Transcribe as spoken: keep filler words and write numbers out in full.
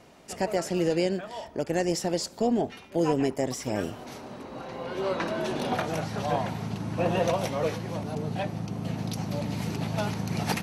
El rescate ha salido bien, lo que nadie sabe es cómo pudo meterse ahí.